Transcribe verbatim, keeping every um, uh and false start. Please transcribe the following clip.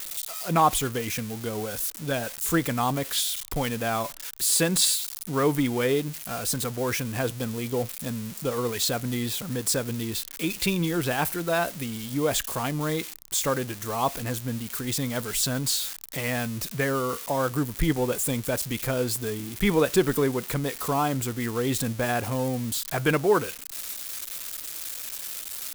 an observation we'll go with that Freakonomics pointed out. Since Roe v. Wade, uh, since abortion has been legal in the early seventies or mid-seventies, eighteen years after that, the U S crime rate started to drop and has been decreasing ever since. And there are a group of people that think that's because the people that typically would commit crimes or be raised in bad homes have been aborted.